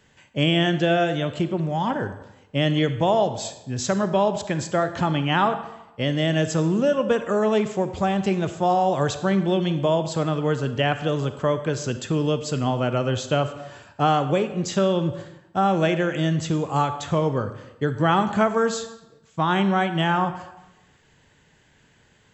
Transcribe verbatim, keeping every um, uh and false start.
And, uh, you know, keep them watered. And your bulbs, the summer bulbs can start coming out, and then it's a little bit early for planting the fall or spring blooming bulbs. So in other words, the daffodils, the crocus, the tulips, and all that other stuff. Uh, wait until uh, later into October. Your ground covers, fine right now.